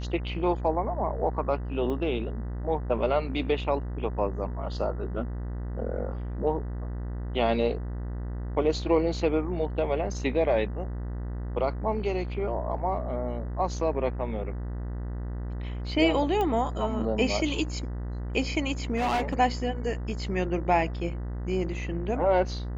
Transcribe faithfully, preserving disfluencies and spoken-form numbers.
işte kilo falan ama o kadar kilolu değilim. Muhtemelen bir beş altı kilo fazlam var sadece. Ee, bu yani kolesterolün sebebi muhtemelen sigaraydı. Bırakmam gerekiyor ama e, asla bırakamıyorum. Şey Yani oluyor mu? Ee, Eşin var. iç eşin Hı içmiyor, hı. arkadaşların da içmiyordur belki diye düşündüm. Evet.